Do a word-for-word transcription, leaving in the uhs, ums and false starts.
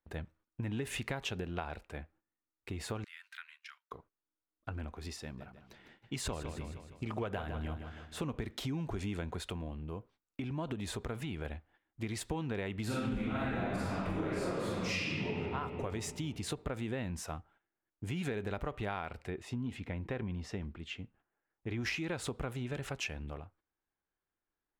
nell'efficacia dell'arte che i soldi entrano in gioco. Almeno così sembra. I soldi, il guadagno, sono per chiunque viva in questo mondo il modo di sopravvivere, di rispondere ai bisogni primari della natura, cibo, acqua, vestiti, sopravvivenza. Vivere della propria arte significa, in termini semplici, riuscire a sopravvivere facendola.